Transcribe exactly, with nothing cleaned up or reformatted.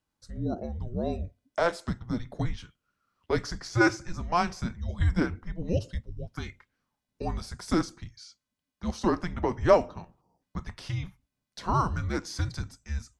more on the wrong aspect of that equation. Like, success is a mindset. You'll hear that people, most people will think on the success piece. They'll start thinking about the outcome. But the key term in that sentence is